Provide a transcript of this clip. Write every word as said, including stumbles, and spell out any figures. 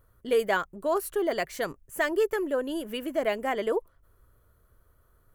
లేదా గోష్ఠుల లక్ష్యం సంగీతంలోని వివిధ రంగాలలో